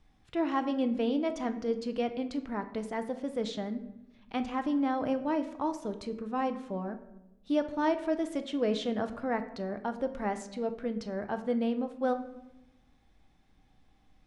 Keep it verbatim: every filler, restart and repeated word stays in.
After having in vain attempted to get into practice as a physician, and having now a wife also to provide for, he applied for the situation of corrector of the press to a printer of the name of Will